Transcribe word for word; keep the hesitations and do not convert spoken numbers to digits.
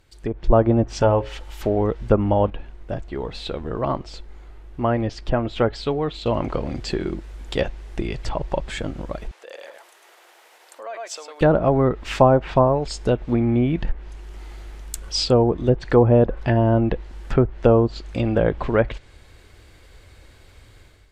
the plugin itself for the mod that your server runs. Mine is Counter-Strike Source, so I'm going to get the top option right there. Right, so we got our five files that we need. So let's go ahead and put those in there correctly.